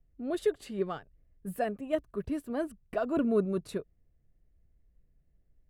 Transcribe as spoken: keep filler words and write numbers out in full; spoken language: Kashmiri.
مشک چھ یوان زن تہ یتھ کٹھس منٛز گگر موٗدمت چھُ۔